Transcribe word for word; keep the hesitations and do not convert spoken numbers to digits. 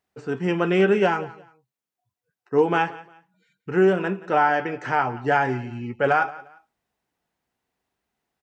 หนังสือพิมพ์วันนี้หรือยังรู้ไหมเรื่องนั้นกลายเป็นข่าวใหญ่ไปละ